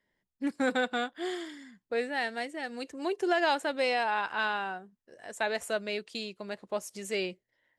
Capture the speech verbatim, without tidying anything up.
Pois é, mas é muito, muito legal saber a, a, sabe, essa meio que, como é que eu posso dizer?